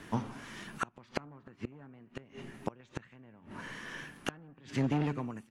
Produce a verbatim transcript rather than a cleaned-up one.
¿no? Apostamos decididamente por este género tan imprescindible como necesario.